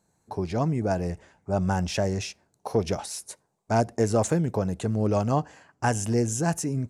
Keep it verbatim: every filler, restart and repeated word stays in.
کجا میبره و منشأش کجاست. بعد اضافه میکنه که مولانا از لذت این